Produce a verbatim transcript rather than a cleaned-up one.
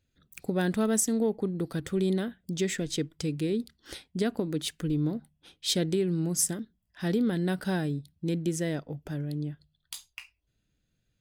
Ku bantu abasinga okudduka tulina Joshua Cheptegei, Jacob Kipulimo, Shadil Musa, Halima Nakai ne Desire Oparanya.